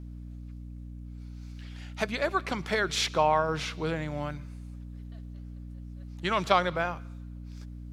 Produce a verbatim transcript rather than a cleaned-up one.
Have you ever compared scars with anyone? You know what I'm talking about?